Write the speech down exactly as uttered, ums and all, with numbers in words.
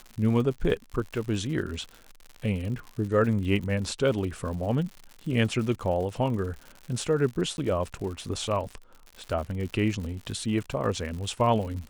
Numa the Pit pricked up his ears, and, regarding the ape-man steadily for a moment, he answered the call of hunger and started briskly off towards the south, stopping occasionally to see if Tarzan was following.